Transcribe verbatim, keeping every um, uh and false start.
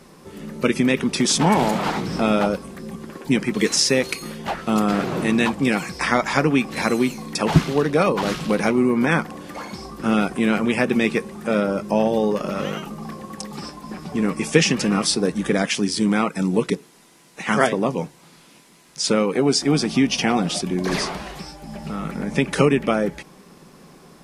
But if you make them too small, uh, you know, people get sick, uh, and then you know, how how do we how do we tell people where to go? Like, what? How do we do a map? Uh, you know, and we had to make it uh, all uh, you know efficient enough so that you could actually zoom out and look at half right. the level. So it was it was a huge challenge to do this. Uh, and I think coded by